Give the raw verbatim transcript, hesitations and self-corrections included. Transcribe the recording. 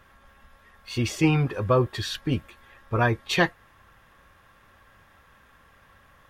She seemed about to speak, but I checked